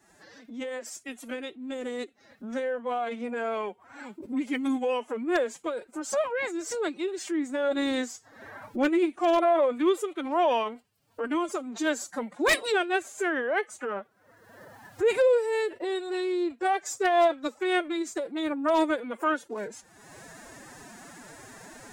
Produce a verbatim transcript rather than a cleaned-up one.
yes, it's Minute Minute, thereby, you know, we can move on from this. But for some reason, it seems like industries nowadays, when they caught on doing something wrong, or doing something just completely unnecessary or extra, they go ahead and they backstab the fan base that made them relevant in the first place.